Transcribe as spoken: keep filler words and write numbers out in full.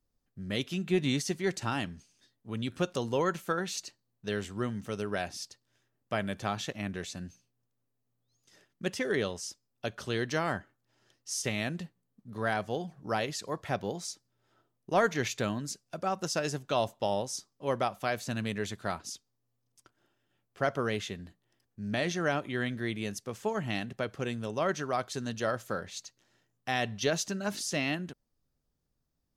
Making good use of your time. When you put the Lord first, there's room for the rest. By Natasha Anderson. Materials. A clear jar. Sand, gravel, rice, or pebbles. Larger stones, about the size of golf balls, or about five centimeters across. Preparation. Measure out your ingredients beforehand by putting the larger rocks in the jar first. Add just enough sand